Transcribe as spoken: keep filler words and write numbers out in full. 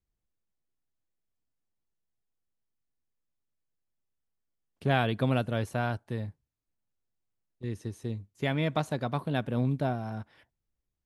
Claro, ¿y cómo la atravesaste? Sí, sí, sí. Sí, a mí me pasa capaz con la pregunta.